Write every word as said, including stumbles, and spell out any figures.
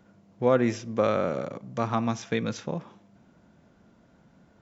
what is bah Bahamas famous for?